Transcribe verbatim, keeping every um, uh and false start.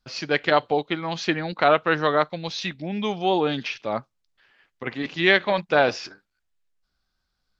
se daqui a pouco ele não seria um cara para jogar como segundo volante, tá? Porque o que acontece?